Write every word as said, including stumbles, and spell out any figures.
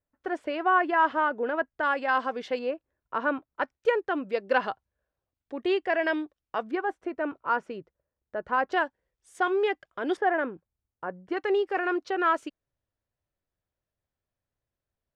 अत्र सेवायाः गुणवत्तायाः विषये अहम् अत्यन्तं व्यग्रः। पुटीकरणम् अव्यवस्थितम् आसीत्, तथा च सम्यक् अनुसरणम्, अद्यतनीकरणं च नासीत्।